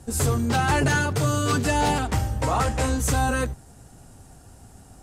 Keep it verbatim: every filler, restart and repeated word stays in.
सुंदाड़ा पूजा bottle सरक